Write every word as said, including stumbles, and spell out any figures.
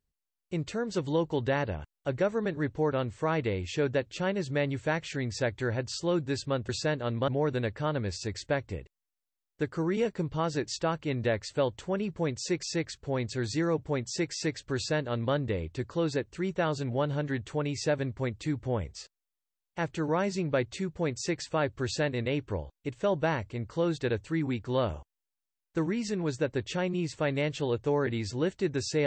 In terms of local data, a government report on Friday showed that China's manufacturing sector had slowed this month percent on month more than economists expected. The Korea Composite Stock Index fell twenty point six six points or zero point six six percent on Monday to close at three thousand one hundred twenty-seven point two points. After rising by two point six five percent in April, it fell back and closed at a three-week low. The reason was that the Chinese financial authorities lifted the sale